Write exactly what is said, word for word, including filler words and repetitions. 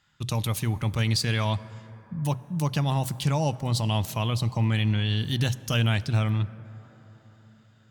Totalt tror jag fjorton poäng i Serie A. Vad, vad kan man ha för krav på en sån anfallare som kommer in nu i, i detta United här och nu?